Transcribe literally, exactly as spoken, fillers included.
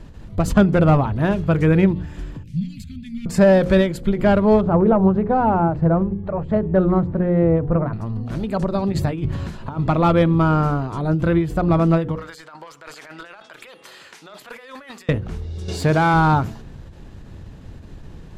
passant per davant, eh? Perquè tenim molts continguts eh, per explicar-vos. Avui la música serà un trosset del nostre programa, una mica protagonista. Ahir en parlàvem a, a l'entrevista amb la banda de corretes i tambors Verge Candelera. Per què? Doncs perquè diumenge serà